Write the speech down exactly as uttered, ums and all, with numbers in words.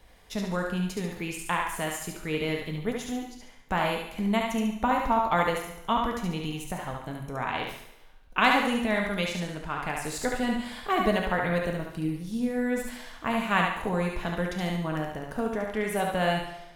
working to increase access to creative enrichment by connecting B I P O C artists with opportunities to help them thrive. I have linked their information in the podcast description. I've been a partner with them a few years. I had Corey Pemberton, one of the co-directors of the